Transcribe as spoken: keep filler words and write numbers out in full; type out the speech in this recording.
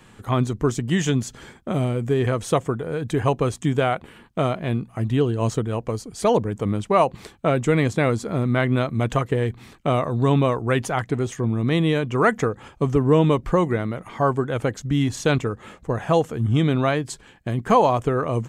the kinds of persecutions uh, they have suffered, uh, to help us do that, uh, and ideally also to help us celebrate them as well. Uh, joining us now is uh, Magda Matocke, uh, a Roma rights activist from Romania, director of the Roma program at Harvard F X B Center for Health and Human Rights, and co-author of